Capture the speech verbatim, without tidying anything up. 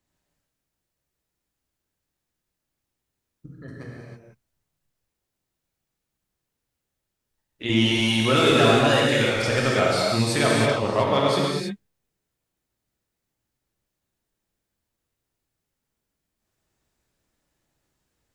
Y bueno, ¿y la banda de qué? O sea, ¿qué tocas? ¿Música como rock o algo así?